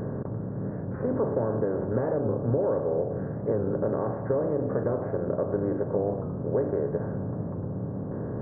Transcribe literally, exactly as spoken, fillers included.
She performed as Madame Morrible in an Australian production of the musical Wicked.